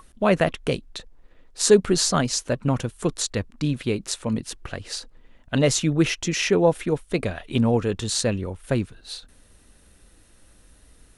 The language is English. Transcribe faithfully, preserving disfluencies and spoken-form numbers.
Why that gate, so precise that not a footstep deviates from its place, unless you wish to show off your figure in order to sell your favours?